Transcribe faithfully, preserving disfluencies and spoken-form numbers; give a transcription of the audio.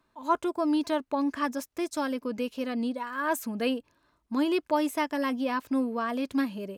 अटोको metre पङ्खा जस्तै चलेको देखेर निराश हुँदै मैले पैसाका लागि आफ्नो वालेटमा हेरेँ।